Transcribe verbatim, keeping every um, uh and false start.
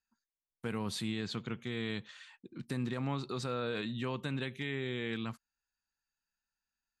Pero sí, eso creo que tendríamos, o sea, yo tendría que la